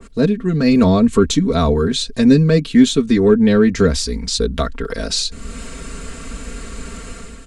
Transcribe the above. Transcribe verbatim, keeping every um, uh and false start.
Let it remain on for two hours, and then make use of the ordinary dressing, said Doctor S.